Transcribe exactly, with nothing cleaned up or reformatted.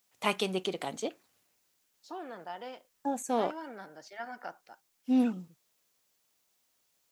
体験できる感じ。そうなんだ、あれそうそう台湾なんだ、知らなかった。うん